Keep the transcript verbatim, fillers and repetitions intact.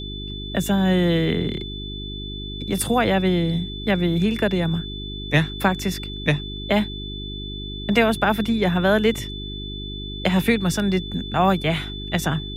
Altså, øh, jeg tror, jeg vil, jeg vil helgardere mig. Ja. Faktisk. Ja. Ja. Men det er også bare, fordi jeg har været lidt... Jeg har følt mig sådan lidt... Nå ja, altså...